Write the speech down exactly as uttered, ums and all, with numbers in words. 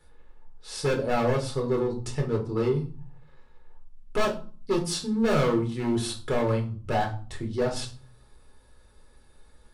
said Alice a little timidly. "But it's no use going back to yes